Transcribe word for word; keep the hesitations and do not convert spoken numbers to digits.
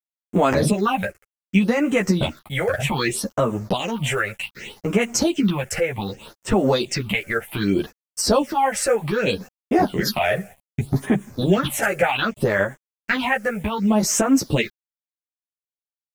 one is eleven. You then get to your choice of bottled drink and get taken to a table to wait to get your food. So far, so good. Yeah, it was fine. Once I got up there, I had them build my son's plate.